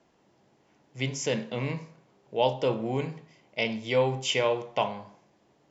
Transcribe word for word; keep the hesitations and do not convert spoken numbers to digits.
Vincent Ng Walter Woon and Yeo Cheow Tong